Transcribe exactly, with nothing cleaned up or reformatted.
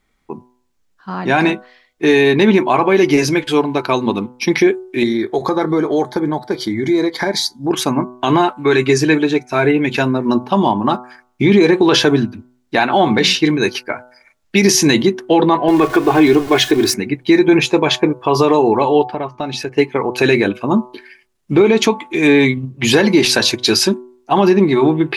Harika. Yani e, ne bileyim arabayla gezmek zorunda kalmadım. Çünkü e, o kadar böyle orta bir nokta ki yürüyerek her Bursa'nın ana böyle gezilebilecek tarihi mekanlarının tamamına yürüyerek ulaşabildim. Yani on beş yirmi dakika. Birisine git, oradan on dakika daha yürü, başka birisine git. Geri dönüşte başka bir pazara uğra, o taraftan işte tekrar otele gel falan. Böyle çok e, güzel geçti açıkçası. Ama dediğim gibi bu bir